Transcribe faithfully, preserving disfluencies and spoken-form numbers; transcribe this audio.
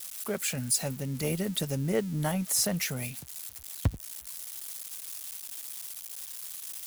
Inscriptions have been dated to the mid ninth century.